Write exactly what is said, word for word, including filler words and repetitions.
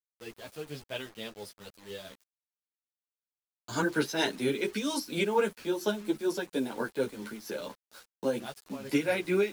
Like, I feel like there's better gambles for a three X. one hundred percent, dude. It feels, you know what it feels like? It feels like the network token presale. Like, did I do it?